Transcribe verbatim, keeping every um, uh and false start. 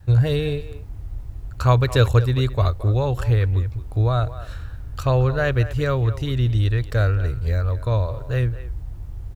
ให้เขาไปเจอคนที่ดีกว่ากูว่าโอเคมึงกูว่าเขาได้ไปเที่ยวที่ดีๆด้วยกันอะไรเงี้ยแล้วก็ได้